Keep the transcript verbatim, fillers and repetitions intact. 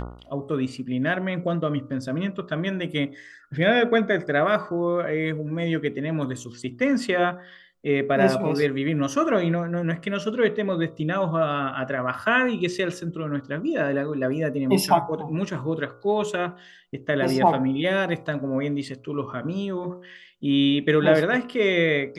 autodisciplinarme en cuanto a mis pensamientos también, de que al final de cuentas el trabajo es un medio que tenemos de subsistencia eh, para Eso poder es. vivir nosotros, y no, no, no es que nosotros estemos destinados a, a trabajar y que sea el centro de nuestras vidas. La, la vida tiene muchas, ot- Exacto, muchas otras cosas, está la vida exacto. familiar, están, como bien dices tú, los amigos, y, pero la verdad Eso. es que